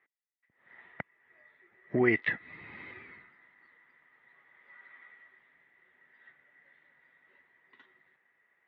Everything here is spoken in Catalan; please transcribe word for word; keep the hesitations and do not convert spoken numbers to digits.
Vuit.